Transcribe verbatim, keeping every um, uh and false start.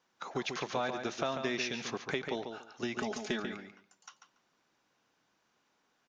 which provided the foundation for papal legal theory.